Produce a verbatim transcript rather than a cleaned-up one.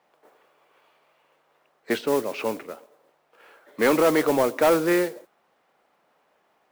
Esto nos honra. Me honra a mí como alcalde